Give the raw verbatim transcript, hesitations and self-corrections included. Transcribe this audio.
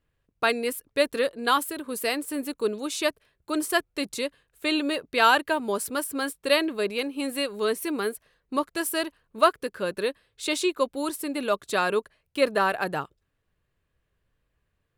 پنٛنِس پیٔترِ ناصر حُسین سٕنٛزِ کُنوُہ شیتھ کنستتھ چہِ فِلمہِ پیار کا موسمس منٛز ترٛٮ۪ن ؤرِین ہٕنٛزِ وٲنٛسہِ منٛز مۄختصر وقتہٕ خٲطرٕ ششی کپوٗر سٕنٛدِ لۄکچارُک کِردار ادا۔